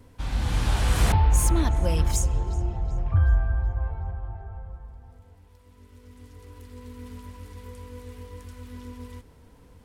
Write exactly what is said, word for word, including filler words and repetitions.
Smart Waves.